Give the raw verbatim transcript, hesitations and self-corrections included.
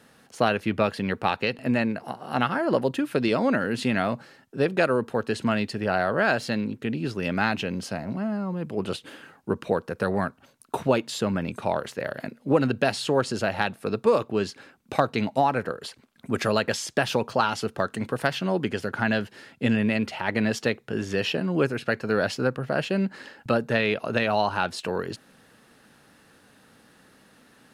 slide a few bucks in your pocket. And then on a higher level, too, for the owners, you know, they've got to report this money to the I R S. And you could easily imagine saying, well, maybe we'll just report that there weren't quite so many cars there. And one of the best sources I had for the book was parking auditors, which are like a special class of parking professional because they're kind of in an antagonistic position with respect to the rest of the profession, but they they all have stories.